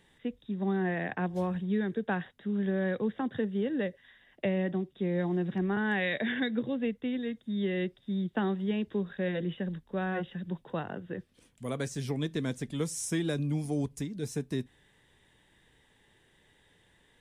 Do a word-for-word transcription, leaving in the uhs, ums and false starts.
qui vont euh, avoir lieu un peu partout là, au centre-ville. Euh, donc, euh, on a vraiment euh, un gros été là, qui, euh, qui s'en vient pour euh, les Sherbrookois et Sherbrookoises. Voilà, ben ces journées thématiques-là, c'est la nouveauté de cet été.